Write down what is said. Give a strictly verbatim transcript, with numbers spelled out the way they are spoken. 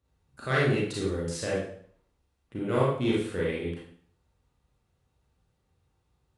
kindly to her and said, "Do not be afraid.